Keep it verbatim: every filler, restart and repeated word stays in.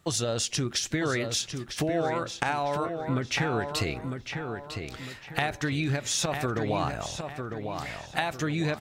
us to experience for our maturity. After you have suffered a while, after you have